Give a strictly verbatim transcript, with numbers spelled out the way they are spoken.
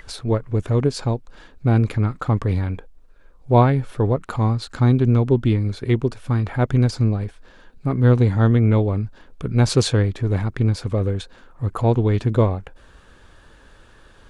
what without its help man cannot comprehend. Why, for what cause, kind and noble beings able to find happiness in life, not merely harming no one, but necessary to the happiness of others, are called away to God.